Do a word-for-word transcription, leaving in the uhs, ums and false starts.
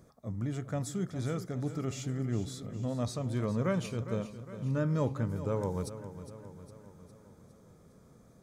Ближе к концу Экклезиаст как будто расшевелился. Но на самом деле он и раньше это намеками давал.